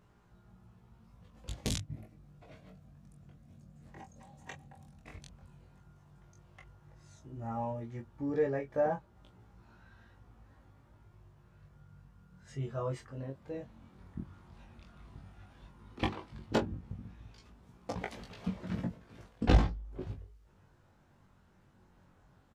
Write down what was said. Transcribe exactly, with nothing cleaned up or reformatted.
Now you put it like that. See how it's connected?